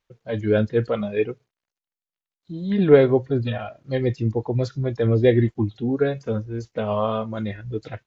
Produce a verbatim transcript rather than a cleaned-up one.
ayudante de panadero. Y luego pues ya me metí un poco más como en temas de agricultura, entonces estaba manejando tractores